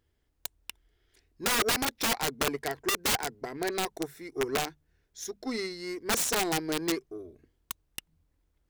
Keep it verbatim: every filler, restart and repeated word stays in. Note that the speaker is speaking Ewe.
Ne wometsɔ agbeli kaklo de agba me na Kofi o la, sukuyiyi mesẽ lãme nɛ o.